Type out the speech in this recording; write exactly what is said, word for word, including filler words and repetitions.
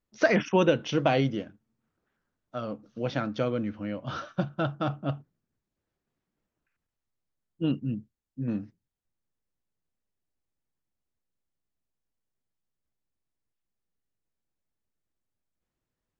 再说的直白一点，呃，我想交个女朋友。嗯嗯嗯